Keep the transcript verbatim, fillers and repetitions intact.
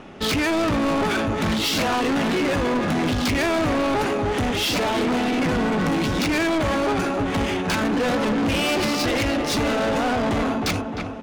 You, shawty with you, you, shawty with you, you, under the mistletoe.